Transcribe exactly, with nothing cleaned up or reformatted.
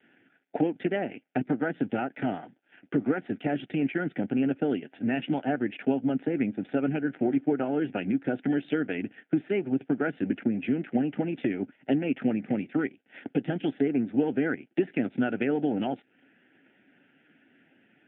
Quote today at Progressive dot com. Progressive Casualty Insurance Company and Affiliates. National average twelve-month savings of seven hundred forty-four dollars by new customers surveyed who saved with Progressive between June twenty twenty-two and May twenty twenty-three. Potential savings will vary. Discounts not available in all